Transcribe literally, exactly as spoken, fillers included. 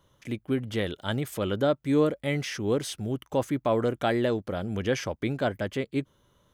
liquid gel आनी फलदा pure and sure smooth coffee powder काडल्या उपरांत म्हज्या शॉपिंग कार्टाचें एक